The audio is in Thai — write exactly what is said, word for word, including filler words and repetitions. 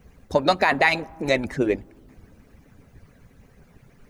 ผมต้องการได้เงินคืน